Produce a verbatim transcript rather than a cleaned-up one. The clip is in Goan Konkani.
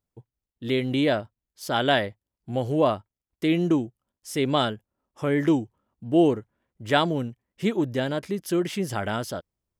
लेंडिया, सालाय, महुआ, तेंडू, सेमाल, हळडू, बोर, जामुन हीं उद्यानांतलीं चडशीं झाडां आसात.